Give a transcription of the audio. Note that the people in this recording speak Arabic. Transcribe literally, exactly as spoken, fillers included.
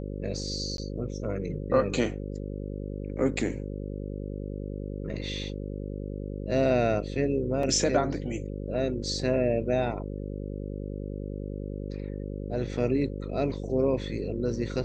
بس ثاني. اوكي اوكي ماشي. آه في المركز السابع عندك مين؟ السابع الفريق الخرافي الذي خسر